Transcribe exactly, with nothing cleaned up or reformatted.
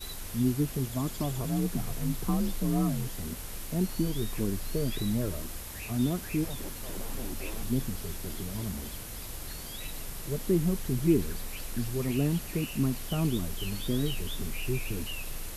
Musicians Václav Havel and Tom Sorensen and field recorder Sarah Pinheiro are not here to tell magnificence of the animals. What they hope to hear is what a landscape might sound like in the very distant future.